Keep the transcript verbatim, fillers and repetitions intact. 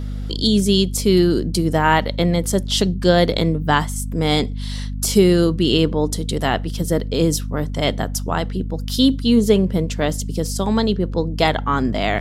easy to do that, and it's such a good investment to be able to do that because it is worth it. That's why people keep using Pinterest, because so many people get on there